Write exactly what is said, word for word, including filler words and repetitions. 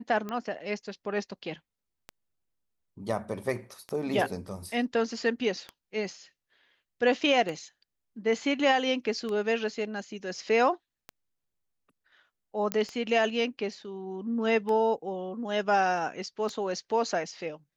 ¿no? O sea, esto es por esto quiero. Ya, perfecto. Estoy Ya. listo entonces. Entonces empiezo. Es, ¿prefieres decirle a alguien que su bebé recién nacido es feo o decirle a alguien que su nuevo o nueva esposo o esposa es feo?